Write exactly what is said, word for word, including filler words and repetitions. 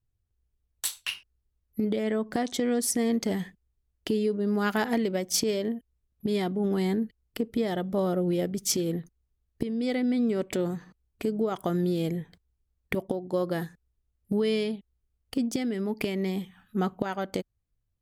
Ndero cultural center kiyubo i mwaka alip acel mia abongwen ki pyeraboro wiye abicel pi mite me nyuto ki gwoko myel, tuko goga, wer ki jami mukene ma kwako